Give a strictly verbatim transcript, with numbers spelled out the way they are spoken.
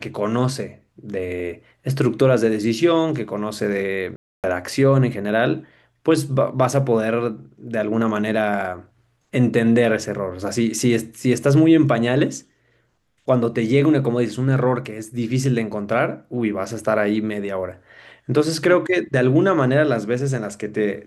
que conoce de estructuras de decisión, que conoce de acción en general, pues va- vas a poder de alguna manera entender ese error. O sea, si, si, es- si estás muy en pañales, cuando te llega una, como dices, un error que es difícil de encontrar, uy, vas a estar ahí media hora. Entonces creo que de alguna manera las veces en las que te